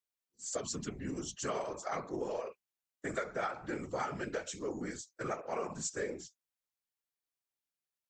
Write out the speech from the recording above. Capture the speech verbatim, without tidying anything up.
substance abuse, drugs, alcohol, things like that, the environment that you were with, and like all of these things.